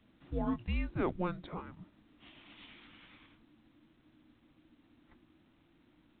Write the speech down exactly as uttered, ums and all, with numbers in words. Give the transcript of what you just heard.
Were these at one time?